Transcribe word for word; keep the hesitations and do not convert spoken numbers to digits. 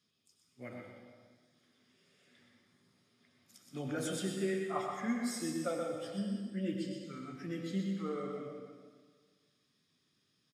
Voilà. Donc la société Arcule, c'est avant tout une équipe. Donc une équipe euh,